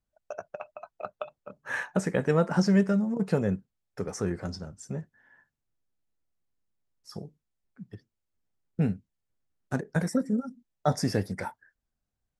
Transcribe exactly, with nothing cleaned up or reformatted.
汗かいてまた始めたのも去年とかそういう感じなんですね。そう。えうん。あれ、あれ、さっきは、あ、つい最近か。